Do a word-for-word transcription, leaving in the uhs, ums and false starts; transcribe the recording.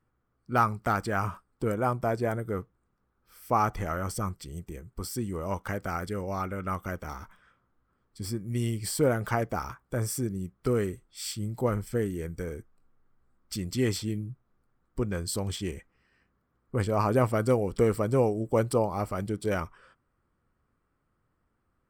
让大家对让大家那个发条要上紧一点，不是以为哦开打就哇热闹开打，就是你虽然开打，但是你对新冠肺炎的警戒心不能松懈。为什么好像反正我对反正我无观众啊，反正就这样。